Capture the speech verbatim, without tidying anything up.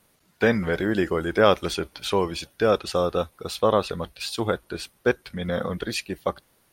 Denveri ülikooli teadlased soovisid teada saada, kas varasemates suhetes petmine on riskifaktor